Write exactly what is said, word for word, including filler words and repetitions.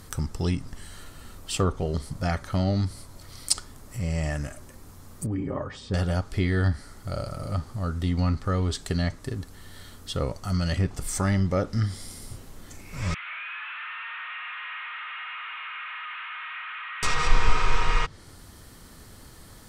complete circle back home, and we are set up here. Uh, our D one Pro is connected, so I'm going to hit the frame button.